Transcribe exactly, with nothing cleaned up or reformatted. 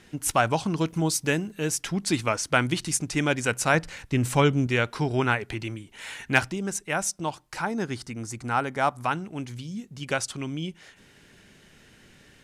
Zwei-Wochen-Rhythmus, denn es tut sich was beim wichtigsten Thema dieser Zeit, den Folgen der Corona-Epidemie. Nachdem es erst noch keine richtigen Signale gab, wann und wie die Gastronomie